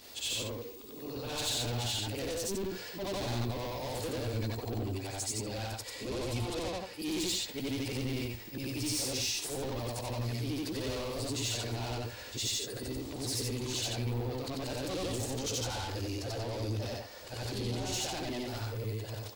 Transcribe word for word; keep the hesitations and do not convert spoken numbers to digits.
vásárlásán keresztül magának a felelőnek a kommunikációját javította, és egyébként még vissza is fordultak valamilyen itt, ugye az újságnál, és húsz év újságban voltak, tehát nagyon fontos az árbevétel valamiben. Tehát ugye nincs semmilyen árbevétel.